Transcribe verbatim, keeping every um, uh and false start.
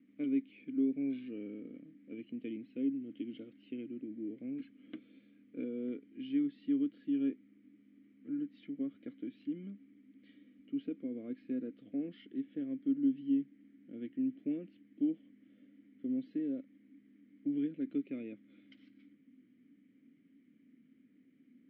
avec l'orange euh, avec Intel Inside. Notez que j'ai retiré le logo orange. Euh, j'ai aussi retiré le tiroir carte SIM. Tout ça pour avoir accès à la tranche et faire un peu de levier avec une pointe pour commencer à ouvrir la coque arrière.